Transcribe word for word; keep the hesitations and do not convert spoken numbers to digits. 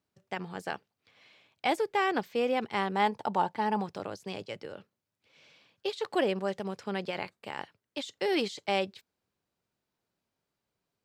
jöttem haza. Ezután a férjem elment a Balkánra motorozni egyedül. És akkor én voltam otthon a gyerekkel. És ő is egy